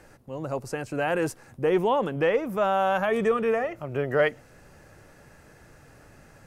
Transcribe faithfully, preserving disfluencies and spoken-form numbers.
Well, to help us answer that is Dave Lallman. Dave, uh, how are you doing today? I'm doing great.